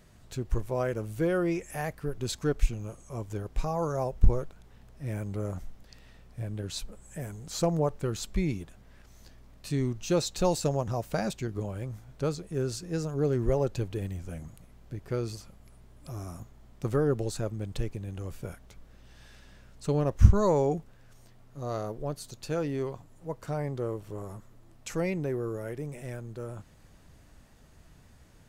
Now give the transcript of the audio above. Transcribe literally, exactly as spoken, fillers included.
to provide a very accurate description of their power output and uh, and their and somewhat their speed. To just tell someone how fast you're going does is isn't really relative to anything, because uh, the variables haven't been taken into effect. So when a pro uh, wants to tell you what kind of uh, train they were riding and uh,